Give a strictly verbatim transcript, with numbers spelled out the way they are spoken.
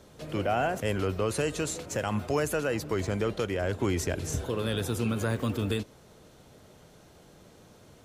capturadas en los dos hechos serán puestas a disposición de autoridades judiciales. Coronel, ese es un mensaje contundente.